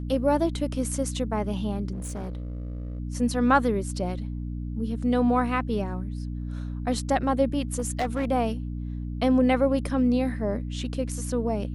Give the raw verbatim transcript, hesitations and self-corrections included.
A brother took his sister by the hand and said, "Since our mother is dead, we have no more happy hours. Our stepmother beats us every day, and whenever we come near her, she kicks us away.